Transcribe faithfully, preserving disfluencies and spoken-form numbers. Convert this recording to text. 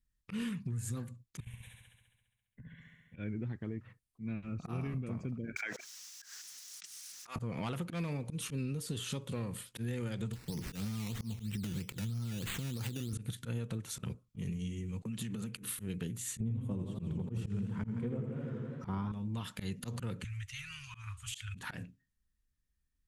بالظبط. يعني ضحك عليك، كنا اه صغيرين بقى طبعا. نصدق اي حاجه. اه طبعا، وعلى فكره انا ما كنتش من الناس الشاطره في ابتدائي واعدادي خالص، يعني انا اصلا ما كنتش بذاكر. انا السنه الوحيده اللي ذاكرتها هي ثالثه ثانوي، يعني ما كنتش بذاكر في بقيه السنين خالص. انا بخش الامتحان كده على الله، حكايه اقرا كلمتين واخش الامتحان.